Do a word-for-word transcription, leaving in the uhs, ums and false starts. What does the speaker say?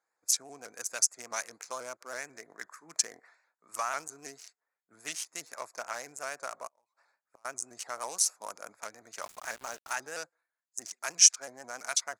ist das Thema Employer Branding, Recruiting wahnsinnig wichtig auf der einen Seite, aber auch wahnsinnig herausfordernd, weil nämlich auf einmal alle sich anstrengen, ein attraktives